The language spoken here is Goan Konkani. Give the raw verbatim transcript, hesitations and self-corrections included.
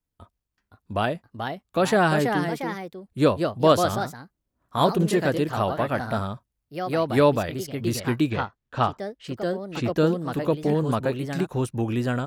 बाय, कशें आहाय तूं? यो, बस हां. हांव तुमचेखातीर खावपाक हाडटां हां. यो बाय, बिस्किटी घे, खा. शीतल, तुका पळोवन म्हाका इतली खोस भोगली जाणा.